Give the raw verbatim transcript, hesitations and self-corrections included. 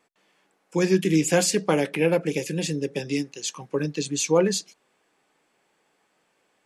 Puede utilizarse para crear aplicaciones independientes, componentes visuales y